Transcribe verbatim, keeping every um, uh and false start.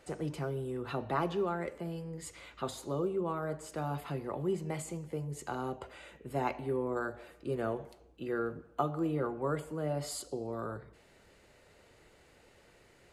constantly telling you how bad you are at things, how slow you are at stuff, how you're always messing things up, that you're, you know, you're ugly or worthless, or